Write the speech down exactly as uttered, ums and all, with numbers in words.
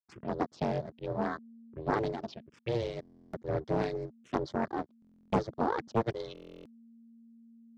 So let's say if you are running at a certain speed, if you're doing some sort of physical activity,